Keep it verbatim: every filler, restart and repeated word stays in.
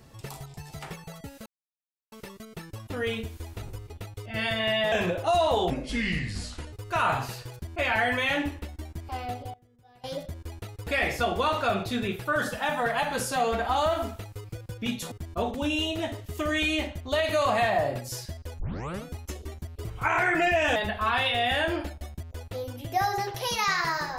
three, and oh, jeez, gosh. Hey, Iron Man. Hey, everybody. Okay, so welcome to the first ever episode of Between Three Lego Heads. Iron Man, and I am Introducing Kato.